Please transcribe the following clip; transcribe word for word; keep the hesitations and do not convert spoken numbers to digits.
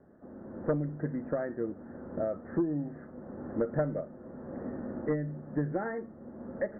someone could be trying to uh, prove Mpemba. In design